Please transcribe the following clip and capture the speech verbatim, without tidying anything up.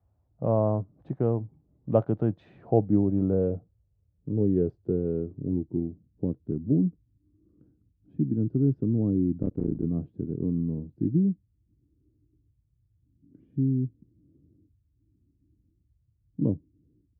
Uh, ci că dacă treci hobby-urile, nu este un lucru foarte bun. Și, bineînțeles, să nu ai datele de naștere în C V. Și... nu.